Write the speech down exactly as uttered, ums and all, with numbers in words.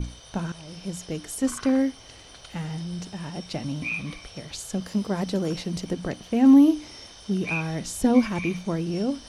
by his big sister and uh, Jenny and Pierce. So congratulations to the Britt family. We are so happy for you.